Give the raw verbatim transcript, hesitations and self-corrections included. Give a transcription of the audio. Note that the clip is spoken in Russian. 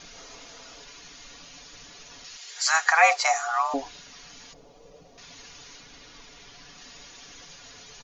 Закрыть игру.